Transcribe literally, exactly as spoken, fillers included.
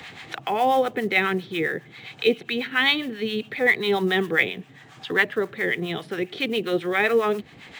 It's all up and down here. It's behind the peritoneal membrane. It's retroperitoneal. So the kidney goes right along